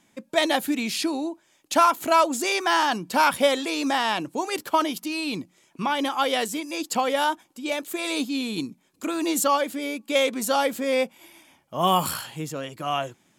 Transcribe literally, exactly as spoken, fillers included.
Bänder für die Schuhe. Tag, Frau Seemann, Tag, Herr Lehmann, womit kann ich dienen? Meine Eier sind nicht teuer, die empfehle ich Ihnen. Grüne Seife, gelbe Seife, ach, ist doch egal.